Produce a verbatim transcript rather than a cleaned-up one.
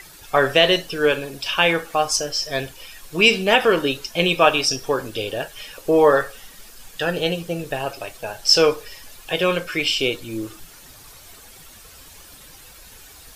are vetted through an entire process, and we've never leaked anybody's important data or done anything bad like that. So I don't appreciate you